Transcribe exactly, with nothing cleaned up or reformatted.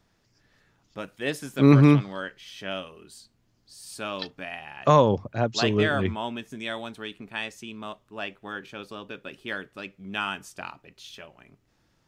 But this is the mm-hmm. first one where it shows so bad. Oh, absolutely. Like, there are moments in the other ones where you can kind of see, mo- like, where it shows a little bit, but here, it's, like, nonstop it's showing.